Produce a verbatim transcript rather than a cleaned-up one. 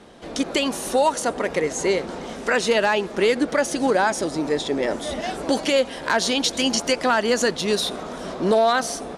Que tem força para crescer, para gerar emprego e para segurar seus investimentos. Porque a gente tem de ter clareza disso. Nós